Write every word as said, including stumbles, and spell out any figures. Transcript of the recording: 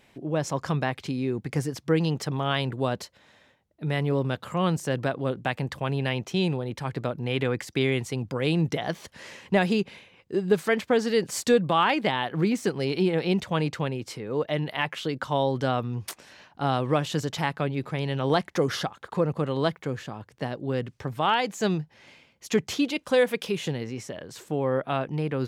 Wes, I'll come back to you because it's bringing to mind what Emmanuel Macron said but what, back in twenty nineteen when he talked about NATO experiencing brain death. Now, he, the French president stood by that recently, you know, in twenty twenty-two and actually called um, uh, Russia's attack on Ukraine an electroshock, quote unquote electroshock, that would provide some strategic clarification, as he says, for uh, NATO's